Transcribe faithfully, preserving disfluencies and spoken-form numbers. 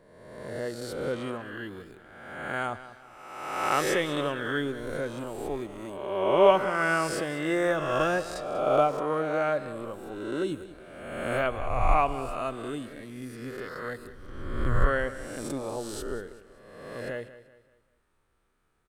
Hey, just because you don't agree with it. Now, I'm saying you don't agree with it because you don't fully believe it. Walk around saying, yeah, but about the word of God, and you don't fully believe it. You have a problem with unbelief, and you need to get that corrected through prayer and through the Holy Spirit. Okay?